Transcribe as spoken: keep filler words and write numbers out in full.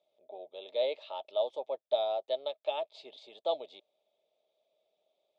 गोगलगायेक हात लावचो पडटा तेन्ना कात शिरशिरता म्हजी.